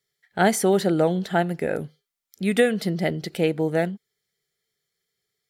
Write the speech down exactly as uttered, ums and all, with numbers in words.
I saw it a long time ago. You don't intend to cable, then?"